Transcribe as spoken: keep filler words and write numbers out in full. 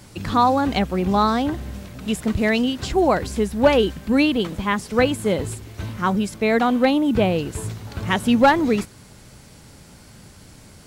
Every column, every line. He's comparing each horse, his weight, breeding, past races, how he's fared on rainy days. Has he run recently?